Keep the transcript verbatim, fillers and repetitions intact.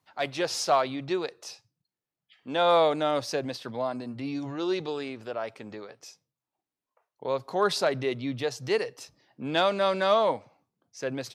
I just saw you do it. No, no, said Mister Blondin. Do you really believe that I can do it? Well, of course I did. You just did it. No, no, no, said Mister